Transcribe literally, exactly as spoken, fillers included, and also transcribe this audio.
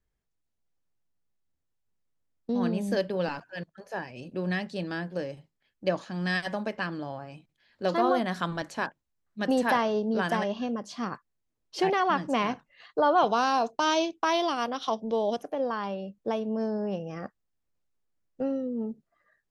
อือ๋อนี่เซิร์ชดูมละเกินต้นใจดูน่ากินมากเลยเดี๋ยวครั้งหน้าต้องไปตามรอยแล้วก็เลใช่เมื่อยนะคะมัทฉะมัทฉะมีใจมีใจร้านอะไรให้มัทฉะชื่อน่ารักไหมมัทฉะแล้วแบบว่าป้ายป้ายร้านนะคะคุณโบเขาจะเป็นลายลายมืออย่างเงี้ยอืม